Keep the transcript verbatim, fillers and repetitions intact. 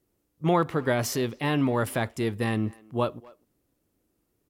more progressive and more effective than what